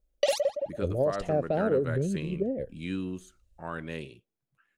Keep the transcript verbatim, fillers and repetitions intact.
because the, the Pfizer Moderna vaccine use R N A.